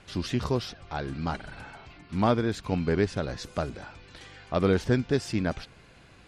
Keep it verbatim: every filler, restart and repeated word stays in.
sus hijos al mar, madres con bebés a la espalda, adolescentes sin abs-